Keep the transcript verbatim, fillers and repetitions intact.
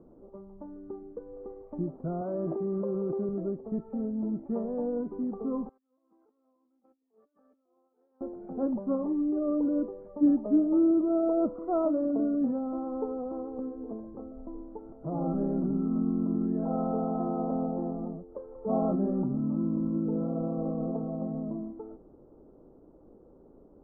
She tied you to the kitchen chair, she broke, and from your lips she drew the hallelujah, hallelujah, hallelujah.